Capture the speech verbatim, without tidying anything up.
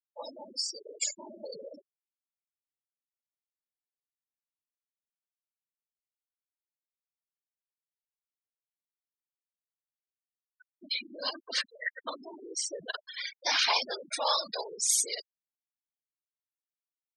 我们写出的这个不是装东西的，那还能装东西。